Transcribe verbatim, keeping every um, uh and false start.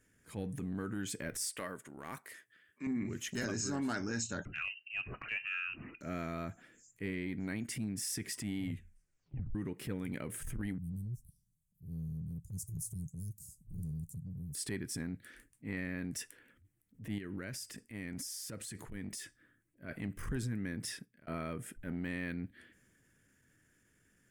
called The Murders at Starved Rock. Mm, which yeah, covers, this is on my list. Uh, a nineteen sixty brutal killing of three women. State it's in, and the arrest and subsequent uh, imprisonment of a man